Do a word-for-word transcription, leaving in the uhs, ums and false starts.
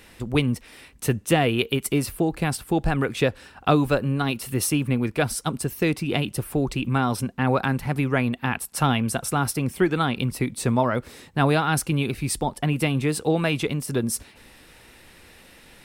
Wind today. It is forecast for Pembrokeshire overnight this evening with gusts up to thirty-eight to forty miles an hour and heavy rain at times. That's lasting through the night into tomorrow. Now, we are asking you if you spot any dangers or major incidents